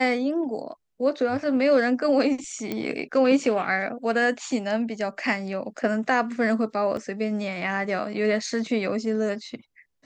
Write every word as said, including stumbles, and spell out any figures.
在英国，我主要是没有人跟我一起跟我一起玩儿，我的体能比较堪忧，可能大部分人会把我随便碾压掉，有点失去游戏乐趣。